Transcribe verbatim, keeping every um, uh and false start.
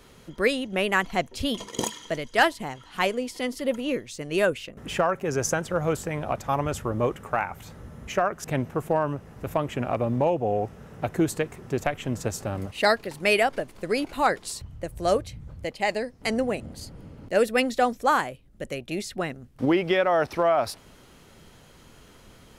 breed may not have teeth, but it does have highly sensitive ears in the ocean. Shark is a sensor-hosting autonomous remote craft. Sharks can perform the function of a mobile acoustic detection system. Shark is made up of three parts: the float, the tether, and the wings. Those wings don't fly, but they do swim. We get our thrust